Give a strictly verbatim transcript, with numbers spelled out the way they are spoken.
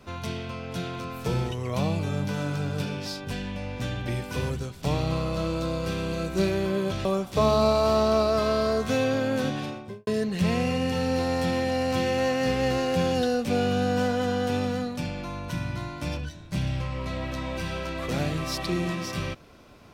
For all of us, before the Father, our Father in heaven, Christ is